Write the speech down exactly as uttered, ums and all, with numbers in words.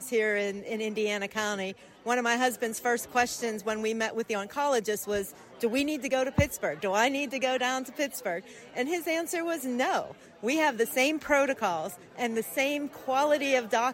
Here in, in Indiana County, one of my husband's first questions when we met with the oncologist was, do we need to go to Pittsburgh? Do I need to go down to Pittsburgh? And his answer was no. We have the same protocols and the same quality of doctors